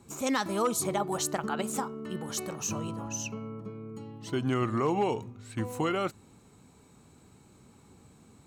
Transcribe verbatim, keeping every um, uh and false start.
Cena de hoy será vuestra cabeza y vuestros oídos. Señor Lobo, si fueras